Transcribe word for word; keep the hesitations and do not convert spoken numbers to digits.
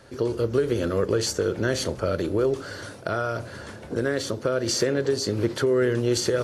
Oblivion, or at least the National Party will. Uh, the National Party senators in Victoria and New South